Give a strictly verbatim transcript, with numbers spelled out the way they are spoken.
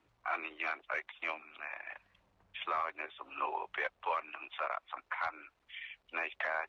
អនុញ្ញាតឲ្យខ្ញុំឆ្លើយនៅសំណួរពាក់ព័ន្ធនឹងសារៈសំខាន់នៃការ